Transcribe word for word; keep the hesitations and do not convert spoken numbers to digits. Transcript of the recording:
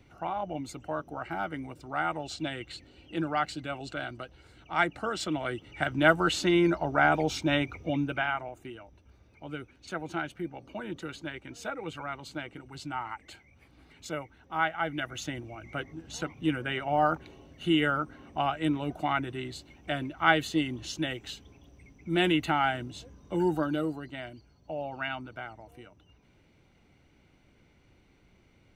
problems the park were having with rattlesnakes in the Rocks of Devil's Den. But I personally have never seen a rattlesnake on the battlefield. Although several times people pointed to a snake and said it was a rattlesnake, and it was not. So I, I've never seen one. But so, you know, they are here uh, in low quantities, and I've seen snakes many times over and over again all around the battlefield.